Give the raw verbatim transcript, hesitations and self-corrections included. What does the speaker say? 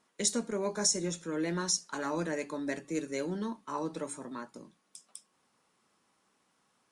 Esto provoca serios problemas a la hora de convertir de uno a otro formato.